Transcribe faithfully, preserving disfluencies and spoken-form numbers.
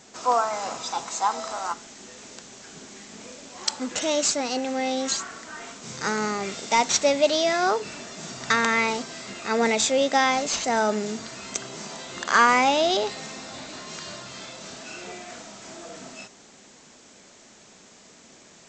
for exam ko. Okay, so anyways, um, that's the video. I I want to show you guys. Um, I